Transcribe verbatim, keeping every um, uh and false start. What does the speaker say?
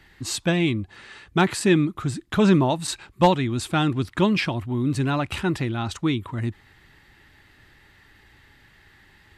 Spain. Maxim Kozimov's body was found with gunshot wounds in Alicante last week, where he